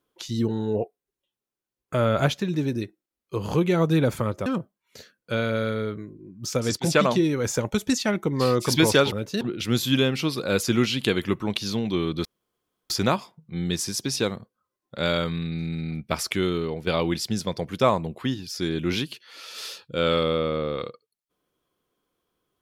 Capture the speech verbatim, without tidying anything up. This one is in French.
qui ont euh, acheté le D V D, regardé la fin intérieure. Euh, ça va c'est être spécial, compliqué. Hein. Ouais, c'est un peu spécial comme, euh, comme spécial. Je, je me suis dit la même chose. Euh, c'est logique avec le plan qu'ils ont de, de scénar, mais c'est spécial. Euh, parce que on verra Will Smith vingt ans plus tard, donc oui, c'est logique. Euh...